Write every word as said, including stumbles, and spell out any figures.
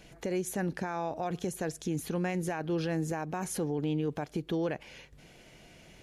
Karakterisan kao orkestarski instrument zadužen za basovu liniju partiture.